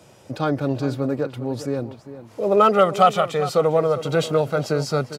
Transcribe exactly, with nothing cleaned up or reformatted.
time penalties when they get towards the end? Well, the Land Rover Triathlon is sort of one of the traditional offences that